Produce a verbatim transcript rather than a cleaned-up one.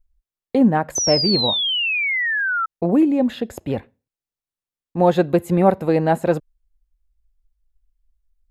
Инакс певиво. Уильям Шекспир. Может быть, мертвые нас разбудят.